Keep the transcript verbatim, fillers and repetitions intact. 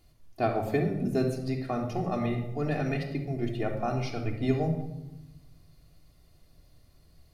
Daraufhin setzte die Kwantung-Armee ohne Ermächtigung durch die japanische Regierung